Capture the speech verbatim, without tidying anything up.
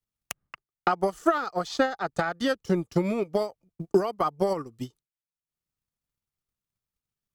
Abofra a ɔhyɛ ataadeɛ tuntum bɔ rubber ball bi.